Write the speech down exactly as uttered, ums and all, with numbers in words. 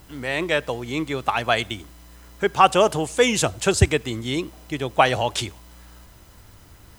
名嘅導演叫大衛連，佢拍咗一套非常出色嘅電影，叫做《桂河橋》。